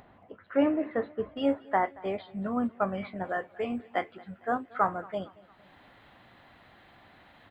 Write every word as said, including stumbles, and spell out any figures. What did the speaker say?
Extremely suspicious that there's no information about brains that didn't come from a brain.